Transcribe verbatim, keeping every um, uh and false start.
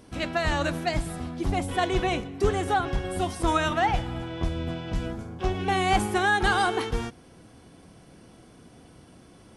Crêpeur de fesses qui fait saliver tous les hommes sauf son Hervé. Mais c'est un homme